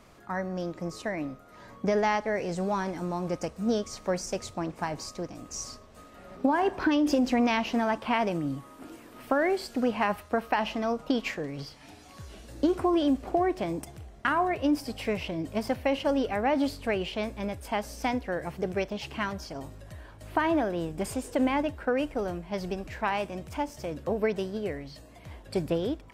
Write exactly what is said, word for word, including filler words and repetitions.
our main concern. The latter is one among the techniques for six point five students. Why Pines International Academy? First, we have professional teachers. Equally important, our institution is officially a registration and a test center of the British Council. Finally, the systematic curriculum has been tried and tested over the years. To date,